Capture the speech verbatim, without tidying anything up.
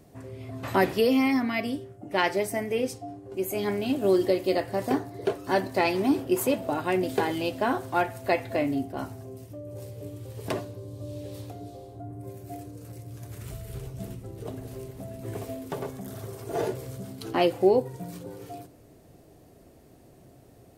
और ये है हमारी गाजर संदेश जिसे हमने रोल करके रखा था। अब टाइम है इसे बाहर निकालने का और कट करने का। I hope